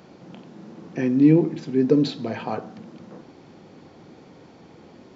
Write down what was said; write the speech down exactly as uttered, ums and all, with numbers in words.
and knew its rhythms by heart.